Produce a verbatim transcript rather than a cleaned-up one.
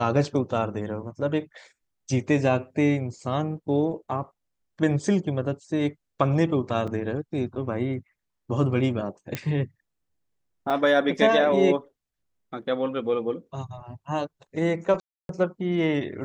कागज पे उतार दे रहे हो। मतलब एक जीते जागते इंसान को आप पेंसिल की मदद से एक पन्ने पे उतार दे रहे हो, तो ये तो भाई बहुत बड़ी बात है। हाँ भाई, अभी क्या अच्छा क्या वो। ये हाँ, क्या बोल रहे, बोलो बोलो। हाँ हाँ, ये कब मतलब कि ये